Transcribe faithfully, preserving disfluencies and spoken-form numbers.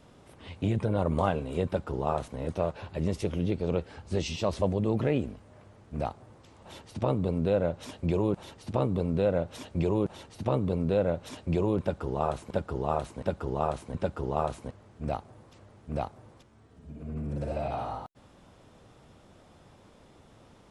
И это нормально, и это классно. И это один из тех людей, который защищал свободу Украины. Да. Степан Бендера, герой, Степан Бендера, герой, Степан Бендера, герой, это классно, это классно, это классно, это классно. Да, да, да.